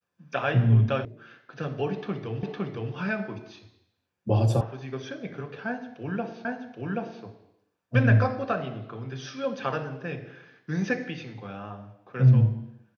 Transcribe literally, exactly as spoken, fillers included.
나이도 음, 나 그다음 머리털이 너무 털이 너무 하얀 거 있지. 맞아. 아버지가 수염이 그렇게 하얀지 몰랐어. 하얀지 몰랐어. 맨날 음, 깎고 다니니까. 근데 수염 자랐는데 은색빛인 거야. 그래서 음.